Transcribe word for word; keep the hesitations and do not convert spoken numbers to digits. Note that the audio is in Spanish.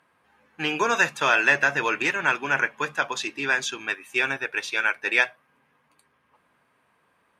Ninguno de estos atletas devolvieron alguna respuesta positiva en sus mediciones de presión arterial.